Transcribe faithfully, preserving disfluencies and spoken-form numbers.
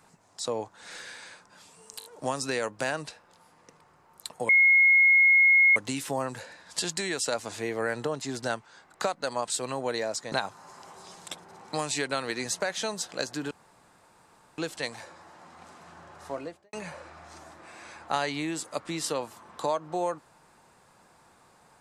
So once they are bent or, or deformed, just do yourself a favor and don't use them. Cut them up so nobody else can. Now, once you're done with the inspections, let's do the lifting. For lifting, I use a piece of cardboard